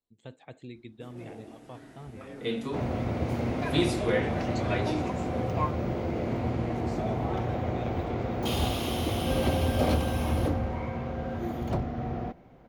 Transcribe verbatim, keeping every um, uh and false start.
فتحت لي قدامي يعني آفاق ثانية into v squared by g.